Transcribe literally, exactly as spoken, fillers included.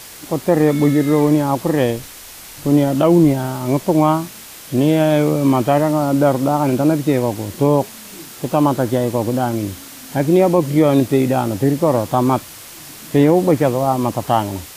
Kotere bojero ni akure punya daunnya ngetunga ni matara darda kan tanah bicara kok tok kita mata kiai kok gedang ini. Akhirnya abang kiai ni tidak ada terikor tamat. Saya baca doa mata tangan.